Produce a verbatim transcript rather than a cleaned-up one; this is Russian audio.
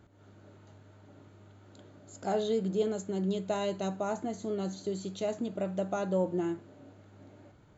скажи где нас нагнетает опасность у нас все сейчас неправдоподобно